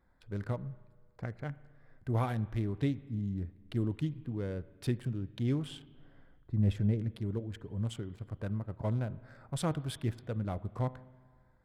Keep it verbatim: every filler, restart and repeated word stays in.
Velkommen. Tak, tak. Du har en P H D i geologi. Du er tilknyttet GEOS, de nationale geologiske undersøgelser for Danmark og Grønland. Og så har du beskæftiget dig med Lauke Koch,